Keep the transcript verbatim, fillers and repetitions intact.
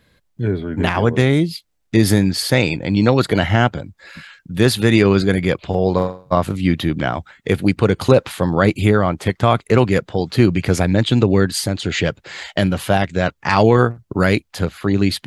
is nowadays is insane. And you know what's going to happen? This video is going to get pulled off of YouTube now. If we put a clip from right here on TikTok, it'll get pulled too, because I mentioned the word censorship and the fact that our right to freely speak